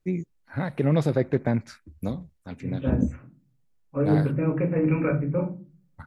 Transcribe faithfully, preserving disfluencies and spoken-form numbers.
Sí, ajá, que no nos afecte tanto, ¿no? Al final. Exacto. Oye, Ah, pues tengo que salir un ratito.